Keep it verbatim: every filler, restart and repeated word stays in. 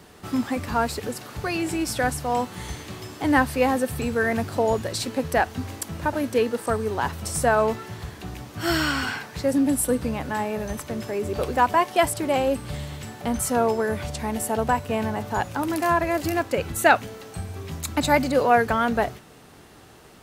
Oh my gosh, it was crazy stressful. And now Fia has a fever and a cold that she picked up probably the day before we left. So she hasn't been sleeping at night and it's been crazy. But we got back yesterday and so we're trying to settle back in, and I thought, oh my god, I gotta do an update. So I tried to do it while we were gone, but